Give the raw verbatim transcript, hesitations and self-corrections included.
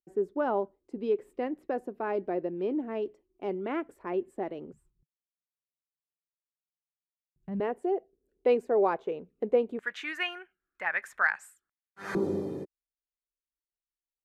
as well to the extent specified by the min height and max height settings. And that's it. Thanks for watching, and thank you for choosing DevExpress.